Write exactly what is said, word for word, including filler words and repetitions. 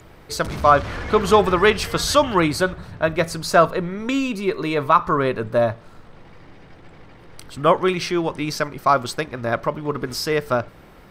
seventy-five comes over the ridge for some reason and gets himself immediately evaporated there. So not really sure what the E seventy-five was thinking there. Probably would have been safer